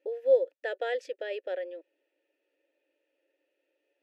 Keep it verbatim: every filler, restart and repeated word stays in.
ഉവ്വോ, തപാൽ ശിപായി പറഞ്ഞു.